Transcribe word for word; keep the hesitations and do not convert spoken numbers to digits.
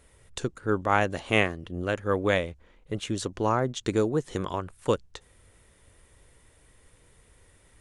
took her by the hand and led her away, and she was obliged to go with him on foot.